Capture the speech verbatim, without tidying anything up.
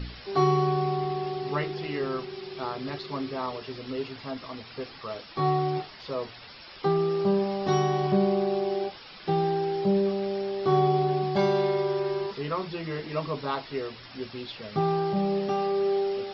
right to your uh, next one down, which is a major tenth on the fifth fret. So so you don't do your you don't go back to your your B string.